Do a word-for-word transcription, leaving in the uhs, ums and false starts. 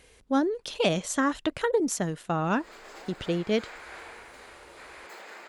"One kiss after coming so far?" he pleaded.